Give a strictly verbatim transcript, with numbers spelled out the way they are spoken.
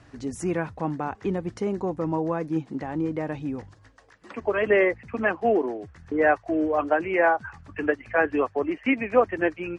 Al Jazeera kwamba ina vitengo vya mauaji ndani ya idara hiyo. Tuko na ile tume huru ya kuangalia utendaji kazi wa polisi. Hivi vyote